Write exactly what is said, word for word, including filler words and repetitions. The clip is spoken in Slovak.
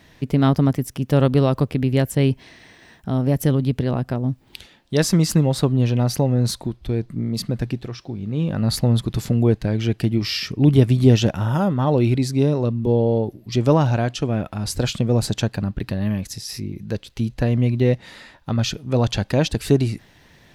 Tým automaticky to robilo ako keby viacej, viacej ľudí prilákalo. Ja si myslím osobne, že na Slovensku to je, my sme takí trošku iní a na Slovensku to funguje tak, že keď už ľudia vidia, že aha, málo ihrisk je, lebo už je veľa hráčov a strašne veľa sa čaká, napríklad, neviem, chceš si dať tea time niekde a máš veľa čakáš, tak vtedy